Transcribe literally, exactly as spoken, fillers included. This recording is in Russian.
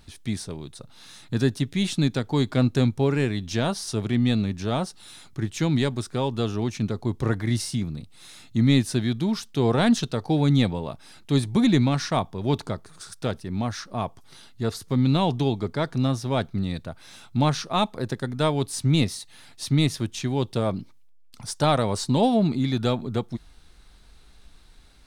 вписываются. Это типичный такой contemporary джаз, современный джаз, причем, я бы сказал, даже очень такой прогрессивный. Имеется в виду, что раньше такого не было. То есть были машапы, вот как, кстати, машап. Я вспоминал долго, как назвать мне это. Машап — это когда вот смесь, смесь вот чего-то старого с новым или, допустим,